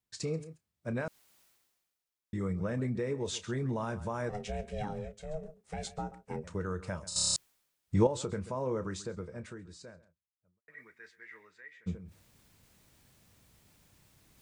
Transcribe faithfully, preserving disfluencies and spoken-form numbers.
sixteenth, announced viewing landing day will stream live via the G P U, YouTube, Facebook, and Twitter accounts. You also can follow every step of entry, descent, and landing with this visualization.